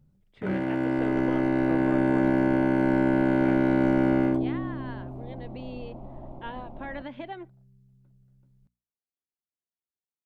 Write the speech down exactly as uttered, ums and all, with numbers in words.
to an episode a month over a course. Yeah, we're going to be uh, part of the Hit 'em